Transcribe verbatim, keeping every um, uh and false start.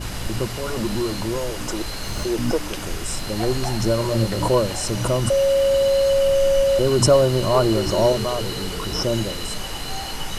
The point of the blue grown to the picnickers, the ladies and gentlemen of the chorus had come. They were telling the audience all about it in crescendos.